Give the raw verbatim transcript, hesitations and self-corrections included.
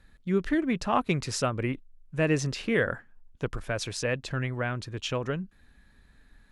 "You appear to be talking to somebody that isn't here," the professor said, turning round to the children.